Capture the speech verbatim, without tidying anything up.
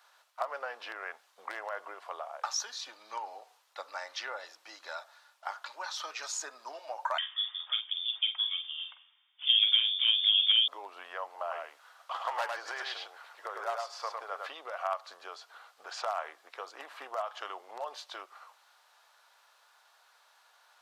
I'm a Nigerian, green, white, green for life. And since you know that Nigeria is bigger, uh, can we as well just say no more crime? Goes a young man. Humanization, because that's something that FIBA have to just decide. Because if FIBA actually wants to